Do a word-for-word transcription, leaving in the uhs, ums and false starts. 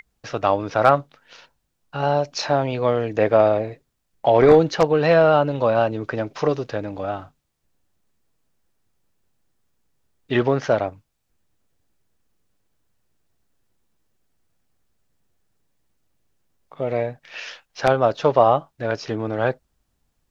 에서 나온 사람? 아, 참, 이걸 내가 어려운 척을 해야 하는 거야? 아니면 그냥 풀어도 되는 거야? 일본 사람. 그래. 잘 맞춰봐. 내가 질문을 할,